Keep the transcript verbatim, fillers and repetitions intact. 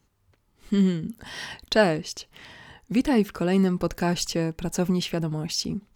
Cześć! Witaj w kolejnym podcaście Pracowni Świadomości.